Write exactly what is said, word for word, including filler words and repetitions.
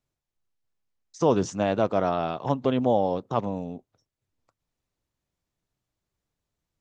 そうですね。だから、本当にもう多分、